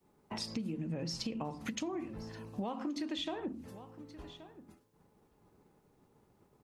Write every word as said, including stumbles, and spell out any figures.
at the University of Pretoria. Welcome to the show. Welcome to the show.